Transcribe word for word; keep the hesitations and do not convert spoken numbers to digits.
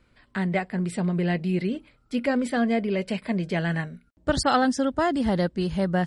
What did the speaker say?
Anda akan bisa membela diri jika misalnya dilecehkan di jalanan. Persoalan serupa dihadapi Heba